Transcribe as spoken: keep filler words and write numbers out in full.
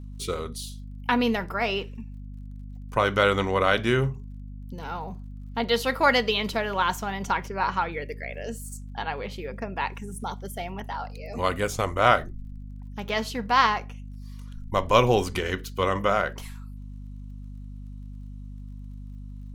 episodes. I mean, they're great. Probably better than what I do? No. I just recorded the intro to the last one and talked about how you're the greatest. And I wish you would come back because it's not the same without you. Well, I guess I'm back. I guess you're back. My butthole's gaped, but I'm back.